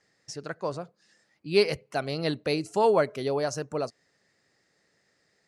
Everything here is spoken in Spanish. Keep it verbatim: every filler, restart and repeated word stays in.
y otras cosas. Y es también el paid forward que yo voy a hacer por la